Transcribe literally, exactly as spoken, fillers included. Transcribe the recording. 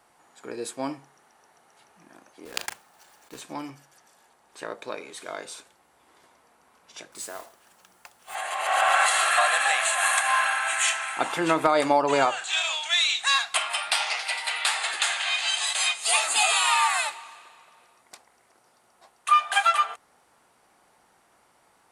Let's go to this one. Uh, yeah, this one. That's how it plays, guys. Let's check this out. I've turned the volume all the way up.